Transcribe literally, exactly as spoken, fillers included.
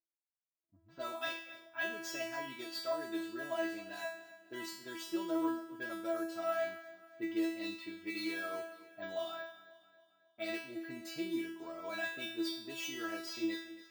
Mhm. So I I would say how you get started is realizing that there's there's still never been a better time to get into video and live, and it will continue to grow. And I think this this year has seen it